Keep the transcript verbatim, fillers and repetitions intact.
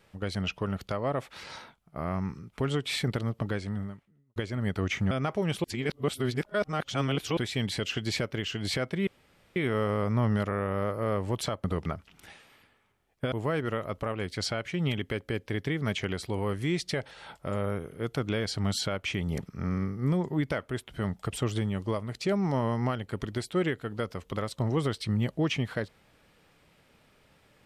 магазины школьных товаров. Пользуйтесь интернет-магазинами. Магазинами это очень... Напомню, слушайте, семьдесят шестьдесят три шестьдесят три, номер WhatsApp удобно. В Viber отправляйте сообщение или пять пять три три в начале слова «Вести». Это для смс-сообщений. Ну, итак, приступим к обсуждению главных тем. Маленькая предыстория. Когда-то в подростковом возрасте мне очень хотелось